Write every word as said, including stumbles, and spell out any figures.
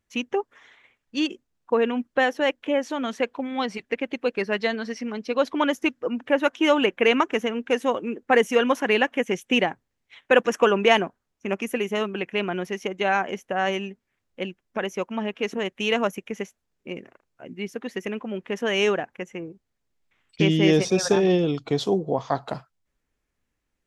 y cogen un pedazo de queso, no sé cómo decirte qué tipo de queso allá, no sé si manchego, es como un, esti- un queso aquí doble crema, que es un queso mm, parecido al mozzarella que se estira, pero pues colombiano, sino aquí se le dice doble crema, no sé si allá está el, el parecido como ese queso de tiras o así que se, es- eh, he visto que ustedes tienen como un queso de hebra que se, que se Sí, ese es deshenebra. el queso Oaxaca.